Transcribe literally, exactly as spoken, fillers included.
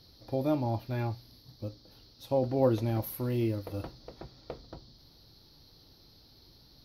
Pull them off now, but this whole board is now free of the